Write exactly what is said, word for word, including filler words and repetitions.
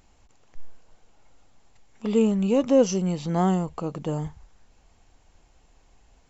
блин я даже не знаю когда